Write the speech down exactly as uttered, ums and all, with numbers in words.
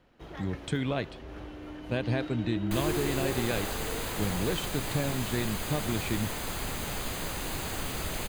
You're too late. That happened in nineteen eighty-eight when Lester Townsend Publishing